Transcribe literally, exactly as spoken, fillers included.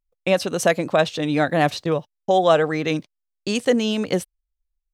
answer the second question, you aren't going to have to do a whole lot of reading. Ethanine is